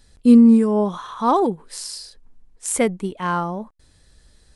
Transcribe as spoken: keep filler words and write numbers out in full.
"In your house," said the owl.